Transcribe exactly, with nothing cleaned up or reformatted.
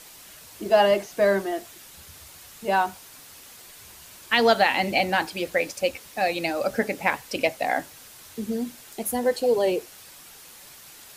You gotta experiment. Yeah. I love that, and, and not to be afraid to take, uh, you know, a crooked path to get there. Mm-hmm. It's never too late.